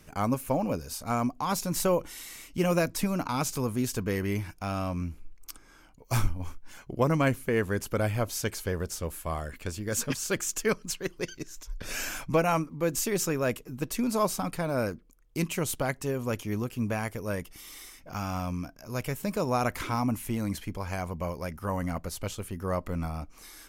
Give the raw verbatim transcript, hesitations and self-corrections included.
on the phone with us. Um, Austin, so, you know, that tune, Hasta La Vista, Baby, um, one of my favorites, but I have six favorites so far because you guys have six tunes released. But um, but seriously, like, the tunes all sound kind of introspective, like you're looking back at, like, um, like I think a lot of common feelings people have about, like, growing up, especially if you grow up in a